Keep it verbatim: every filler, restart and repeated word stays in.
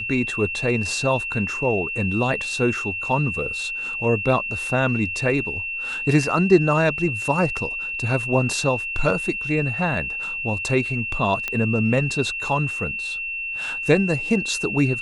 be to attain self-control in light social converse or about the family table, it is undeniably vital to have oneself perfectly in hand while taking part in a momentous conference. Then the hints that we have